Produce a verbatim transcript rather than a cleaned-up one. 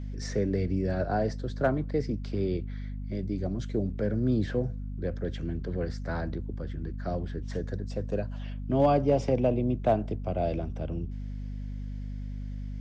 celeridad a estos trámites y que eh, digamos que un permiso de aprovechamiento forestal, de ocupación de cauce, etcétera, etcétera, no vaya a ser la limitante para adelantar un